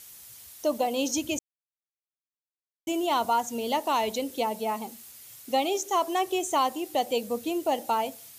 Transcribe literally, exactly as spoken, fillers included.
तो गणेश जी के दिन आवास मेला का आयोजन किया गया है। गणेश स्थापना के साथ ही प्रत्येक बुकिंग पर पाए